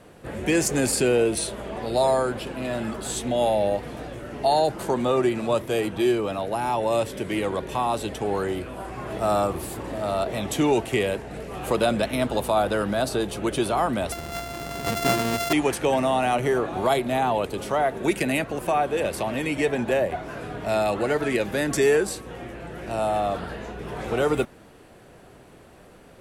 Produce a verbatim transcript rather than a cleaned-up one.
businesses, large and small, all promoting what they do and allow us to be a repository of uh, and toolkit for them to amplify their message, which is our message. See what's going on out here right now at the track. We can amplify this on any given day. Uh, whatever the event is, uh, whatever the